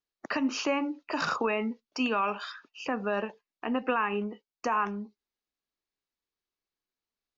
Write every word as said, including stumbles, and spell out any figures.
Cynllun, cychwyn, diolch, llyfr, yn y blaen, dan.